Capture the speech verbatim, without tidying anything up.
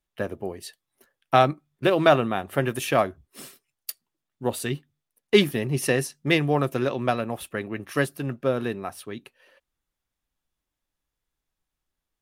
they're the boys. Um, Little Melon Man, friend of the show, Rossi. Evening, he says, me and one of the Little Melon offspring were in Dresden and Berlin last week.